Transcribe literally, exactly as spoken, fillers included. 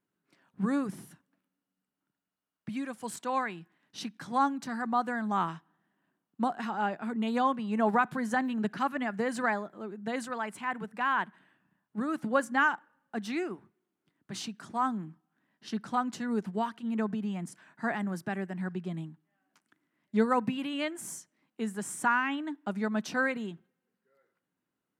Ruth, beautiful story. She clung to her mother-in-law, uh, her Naomi, you know, representing the covenant of the, Israel, the Israelites had with God. Ruth was not a Jew, but she clung. She clung to Ruth, walking in obedience. Her end was better than her beginning. Your obedience is the sign of your maturity.